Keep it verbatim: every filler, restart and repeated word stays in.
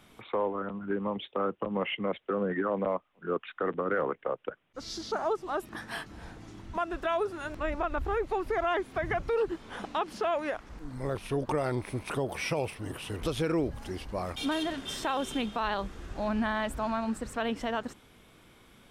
Pasaulē arī mums tā ir pamošanās pilnīgi jaunā, ļoti skarbā realitātē. Šausmas. Mani draudzene, vai mana Frankfurterais tagad tur apšauja. Man liekas, Ukrainas kaut kas šausmīgs ir. Tas ir rūkt vispār. Man ir šausmīgi bail. Un es domāju, mums ir svarīgi šeit atrast